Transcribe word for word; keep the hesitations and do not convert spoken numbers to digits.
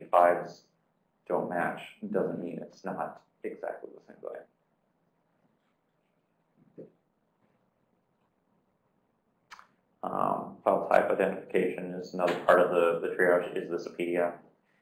if ives don't match, it doesn't mean it's not exactly the same thing. Um, file type identification is another part of the, the triage. Is this a P D F?